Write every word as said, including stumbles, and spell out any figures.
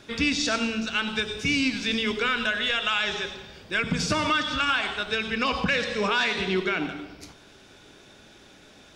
Politicians and the thieves in Uganda realize that there'll be so much light that there'll be no place to hide in Uganda.